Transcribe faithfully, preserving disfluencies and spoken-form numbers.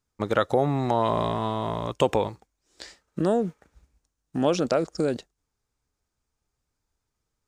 игроком э, топовым. Ну, можно так сказать.